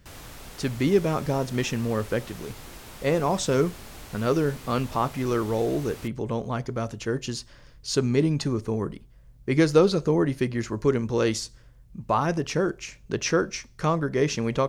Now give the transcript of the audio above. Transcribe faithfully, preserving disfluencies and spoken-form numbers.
to be about God's mission more effectively. And also, another unpopular role that people don't like about the church is submitting to authority, because those authority figures were put in place by the church, the church congregation. We talked